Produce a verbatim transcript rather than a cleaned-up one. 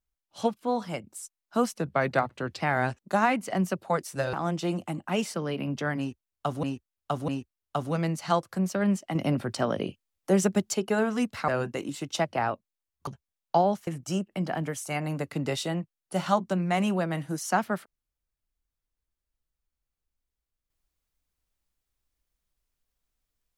Hopeful Hints, hosted by Doctor Tara, guides and supports the challenging and isolating journey of, of, of women's health concerns and infertility. There's a particularly powerful episode that you should check out. All dive deep into understanding the condition to help the many women who suffer from